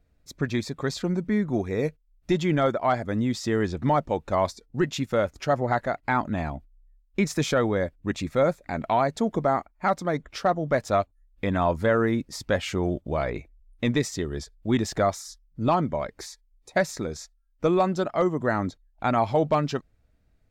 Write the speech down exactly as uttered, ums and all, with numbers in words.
It's producer Chris from The Bugle here. Did you know that I have a new series of my podcast, Richie Firth Travel Hacker, out now? It's the show where Richie Firth and I talk about how to make travel better in our very special way. In this series, we discuss Lime bikes, Teslas, the London Overground, and a whole bunch of